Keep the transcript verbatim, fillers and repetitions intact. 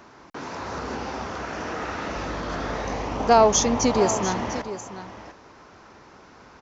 Да уж, интересно.